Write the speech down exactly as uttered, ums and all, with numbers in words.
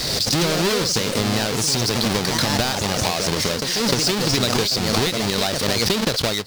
deal in real estate, and now it seems like you're going to come back in a positive way. So it seems to be like there's some grit in your life, and I think that's why you're